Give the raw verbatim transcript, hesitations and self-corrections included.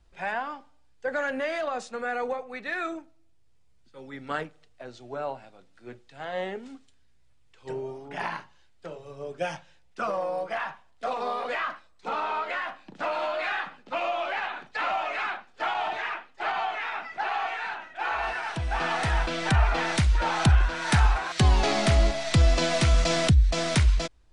Pal, they're gonna nail us no matter what we do. So we might as well have a good time. Toga, toga, toga, toga, toga, toga, toga, toga, toga, toga, toga, toga.